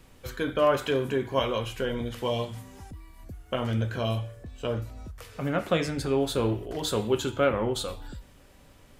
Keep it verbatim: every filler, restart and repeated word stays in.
It's good that I still do quite a lot of streaming as well. I'm in the car, so. I mean, that plays into the also, also, which is better also.